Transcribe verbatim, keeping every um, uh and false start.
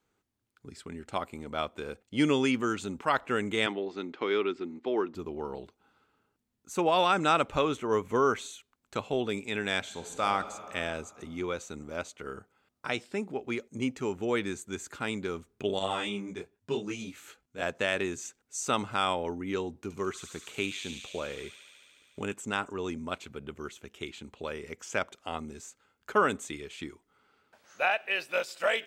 At least when you're talking about the Unilevers and Procter and Gamble's and Toyotas and Fords of the world. So while I'm not opposed or averse to holding international stocks as a U S investor, I think what we need to avoid is this kind of blind belief that that is somehow a real diversification play, when it's not really much of a diversification play except on this currency issue. That is the straight